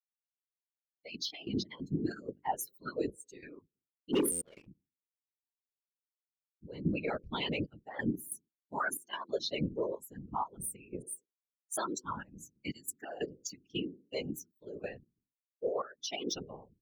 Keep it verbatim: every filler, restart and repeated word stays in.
They change and move as fluids do, easily. When we are planning events or establishing rules and policies, sometimes it is good to keep things fluid or changeable.